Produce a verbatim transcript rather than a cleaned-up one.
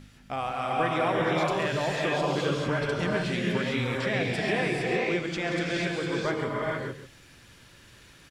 Uh, radiologist and also somebody who does breast imaging for G. Chad. Today, we have a chance to visit with Rebecca